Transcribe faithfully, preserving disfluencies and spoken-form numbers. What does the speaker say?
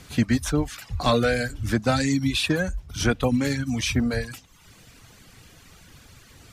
kibiców, ale wydaje mi się, że to my musimy